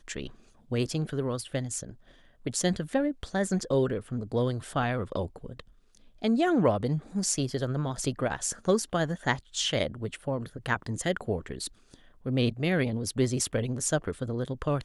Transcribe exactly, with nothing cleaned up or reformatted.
tree, waiting for the roast venison, which sent a very pleasant odor from the glowing fire of oak wood, and young Robin was seated on the mossy grass close by the thatched shed which formed the captain's headquarters, where Maid Marian was busy spreading the supper for the little party.